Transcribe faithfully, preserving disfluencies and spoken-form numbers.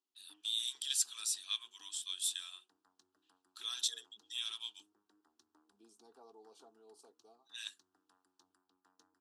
Bir İngiliz klasiği abi bu Rolls Royce ya. Kraliçenin bindiği araba bu. Biz ne kadar ulaşamıyor olsak da.